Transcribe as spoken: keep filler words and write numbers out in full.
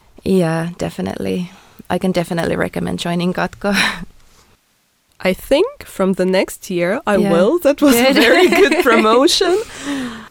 Yeah, definitely. I can definitely recommend joining Katko. I think from the next year I yeah. will. That was good. A very good promotion.